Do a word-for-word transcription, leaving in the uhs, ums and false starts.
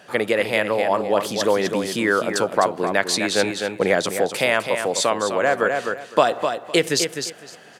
going to get a handle on what he's going to be here until probably next season when he has a full camp, a full summer, whatever. But if this